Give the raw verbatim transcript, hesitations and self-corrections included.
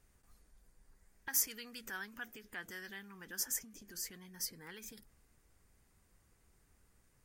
Ha sido invitado a impartir cátedra en numerosas instituciones nacionales y